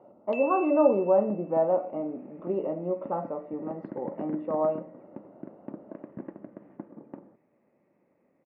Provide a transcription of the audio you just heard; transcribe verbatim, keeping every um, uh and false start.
As in, how do you know we won't develop and breed a new class of humans who enjoy